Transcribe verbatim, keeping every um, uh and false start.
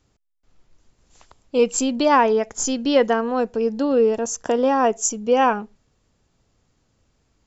я тебя я к тебе домой приду и раскаляют тебя